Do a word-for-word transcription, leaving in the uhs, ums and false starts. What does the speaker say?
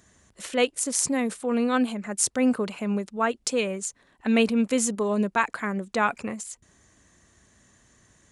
The flakes of snow falling on him had sprinkled him with white tears and made him visible on the background of darkness.